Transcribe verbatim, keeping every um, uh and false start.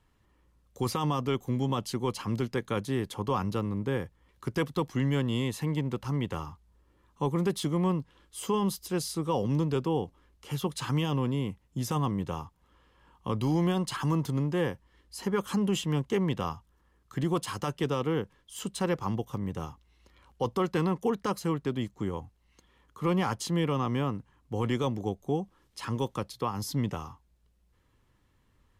고삼 아들 공부 마치고 잠들 때까지 저도 안 잤는데 그때부터 불면이 생긴 듯 합니다. 어, 그런데 지금은 수험 스트레스가 없는데도 계속 잠이 안 오니 이상합니다. 어, 누우면 잠은 드는데 새벽 한두 시면 깹니다. 그리고 자다 깨다를 수차례 반복합니다. 어떨 때는 꼴딱 세울 때도 있고요. 그러니 아침에 일어나면 머리가 무겁고 잔 것 같지도 않습니다.